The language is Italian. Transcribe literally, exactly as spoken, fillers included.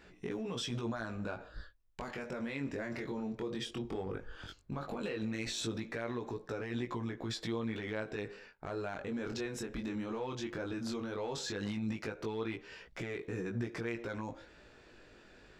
E uno si domanda pacatamente, anche con un po' di stupore, ma qual è il nesso di Carlo Cottarelli con le questioni legate alla emergenza epidemiologica, alle zone rosse, agli indicatori che eh, decretano